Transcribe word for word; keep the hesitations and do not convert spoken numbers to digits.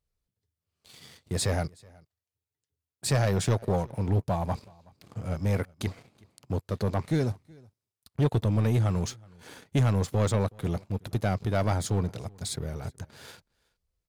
Ja sehän, sehän jos joku on, on lupaava ö, merkki, mutta tota, kyllä. Joku tommonen ihanuus, ihanuus voisi olla kyllä, mutta pitää, pitää vähän suunnitella tässä vielä, että